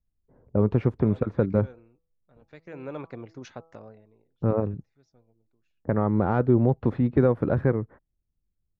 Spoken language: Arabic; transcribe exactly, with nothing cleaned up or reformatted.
لو انت شفت اه انا المسلسل ده. فاكر ان انا فاكر ان انا ما كملتوش حتى، اه يعني شفت آه، حاجات فيه بس ما كملتوش. كانوا عم قعدوا يمطوا فيه كده وفي الاخر